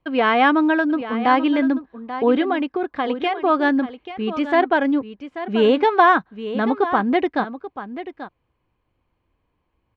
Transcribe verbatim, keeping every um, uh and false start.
വ്യായാമങ്ങളൊന്നും ഉണ്ടാകില്ലെന്നും ഒരു മണിക്കൂർ കളിക്കാൻ പോകാമെന്നും പി ടി സാർ പറഞ്ഞു. വേഗം വാ, നമുക്ക് പന്തെടുക്കാം നമുക്ക് പന്തെടുക്കാം